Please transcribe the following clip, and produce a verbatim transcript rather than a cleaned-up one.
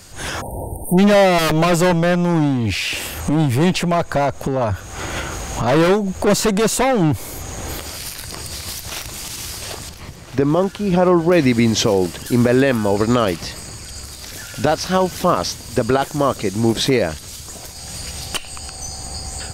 Tinha mais ou menos uns vinte macacos lá. Aí eu consegui só um. The monkey had already been sold in Belém overnight. That's how fast the black market moves here.